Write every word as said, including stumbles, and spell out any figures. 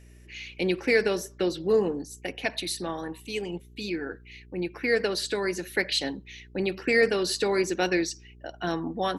and you clear those those wounds that kept you small and feeling fear, when you clear those stories of friction, when you clear those stories of others um, want